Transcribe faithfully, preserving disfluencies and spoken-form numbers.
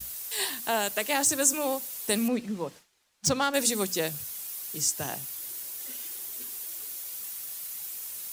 Tak já si vezmu ten můj úvod. Co máme v životě? Jisté.